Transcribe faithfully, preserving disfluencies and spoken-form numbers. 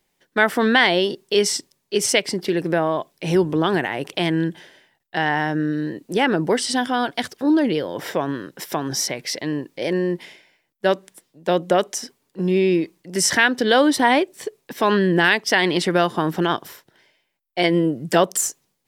Maar voor mij is, is seks natuurlijk wel heel belangrijk. En um, ja, mijn borsten zijn gewoon echt onderdeel van, van seks. En, en dat, dat dat nu... De schaamteloosheid van naakt zijn is er wel gewoon vanaf. En dat